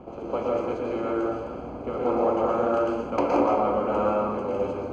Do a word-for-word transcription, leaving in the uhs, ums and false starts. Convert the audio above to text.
Point out fifty-two, give it one more turn, don't allow it to go down.